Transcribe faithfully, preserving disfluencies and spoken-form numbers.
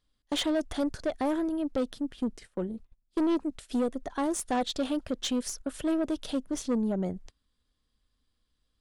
I shall attend to the ironing and baking beautifully. You needn't fear that I'll starch the handkerchiefs or flavor the cake with lineament."